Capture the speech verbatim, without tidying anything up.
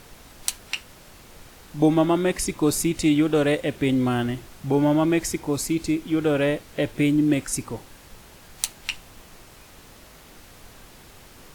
Boma ma Mexico City yudore e piny mane? Boma ma Mexico City yudore e piny Mexico.